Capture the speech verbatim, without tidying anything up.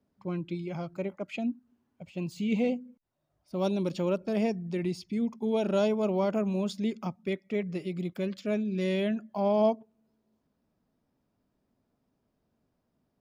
Twenty यहाँ correct option option C है। सवाल नंबर चौहत्तर है the dispute over river water mostly affected the agricultural land of